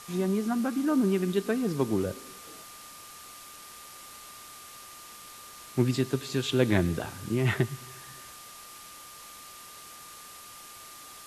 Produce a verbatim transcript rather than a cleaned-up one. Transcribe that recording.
Ja nie znam Babilonu, nie wiem, gdzie to jest w ogóle. Mówicie, to przecież legenda, nie?